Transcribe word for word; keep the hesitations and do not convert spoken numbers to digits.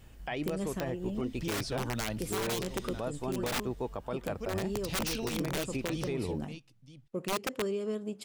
Tie बस होता है टू ट्वेंटी के का, जो बस वन बस टू को कपल करता है, उसमें का सीटी फेल होगा.